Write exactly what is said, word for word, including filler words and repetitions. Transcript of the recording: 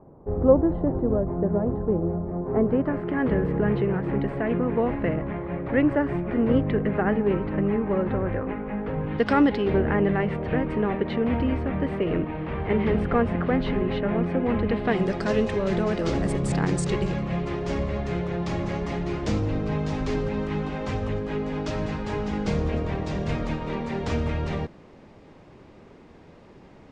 Global shift towards the right wing and data scandals plunging us into cyber warfare brings us the need to evaluate a new world order. The committee will analyze threats and opportunities of the same, and hence consequentially shall also want to define the current world order as it stands today.